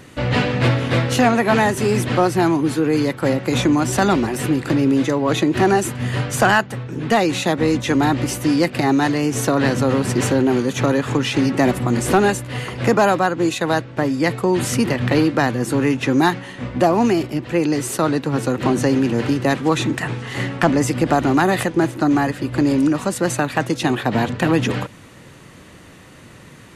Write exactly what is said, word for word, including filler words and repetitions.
شنوندگان عزیز، باز هم حضور یکایک شما سلام عرض می کنیم. اینجا واشنگتن است. ساعت ده شب جمعه بیست و یک عمل سال هزار و سیصد و نود و چهار خورشیدی در افغانستان است که برابر می شود به یک و سی دقیقه بعد از ظهر جمعه دوم اپریل سال دو هزار و پانزده میلادی در واشنگتن. قبل از اینکه برنامه را خدمتتان معرفی کنیم، نخست به سرخط چند خبر توجه کنیم.